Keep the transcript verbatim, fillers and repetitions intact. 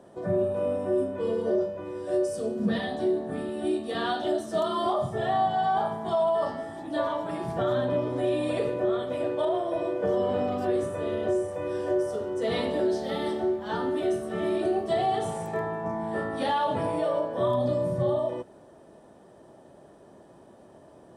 So when did we get so fearful? Now we finally find the old voices. So take a chance and we sing this. Yeah, we are wonderful.